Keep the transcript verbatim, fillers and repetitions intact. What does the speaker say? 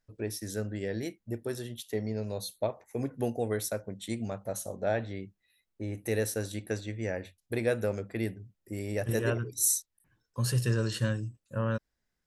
Tô precisando ir ali. Depois a gente termina o nosso papo. Foi muito bom conversar contigo, matar a saudade e, e ter essas dicas de viagem. Obrigadão, meu querido. E até Obrigado. depois. Com certeza, Alexandre. É uma